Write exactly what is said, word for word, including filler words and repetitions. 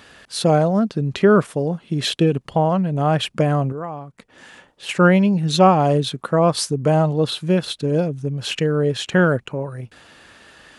Silent and tearful, he stood upon an ice-bound rock, straining his eyes across the boundless vista of the mysterious territory.